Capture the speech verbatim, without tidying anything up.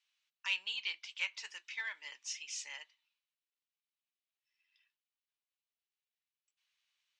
"I need it to get to the pyramids," he said.